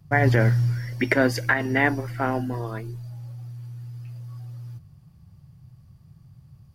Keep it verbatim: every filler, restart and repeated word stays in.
Rather, because I never found mine.